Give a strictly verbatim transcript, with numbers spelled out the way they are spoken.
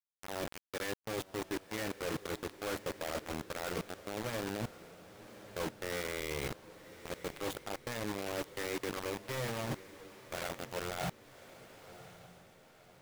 no es suficiente el presupuesto para comprar los modernos. Lo que nosotros hacemos es que ellos nos lo llevan para mejorar